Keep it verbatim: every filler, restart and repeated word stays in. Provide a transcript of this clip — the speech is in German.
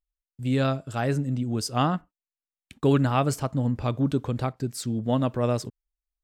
Wir reisen in die U S A. Golden Harvest hat noch ein paar gute Kontakte zu Warner Brothers